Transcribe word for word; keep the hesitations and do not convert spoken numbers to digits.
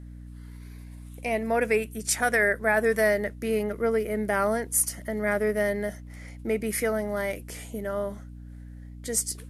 and motivate each other rather than being really imbalanced, and rather than maybe feeling like, you know, just